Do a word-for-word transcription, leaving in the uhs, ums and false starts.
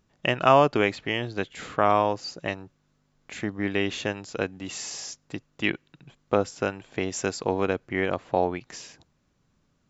an hour to experience the trials and tribulations a destitute person faces over the period of four weeks.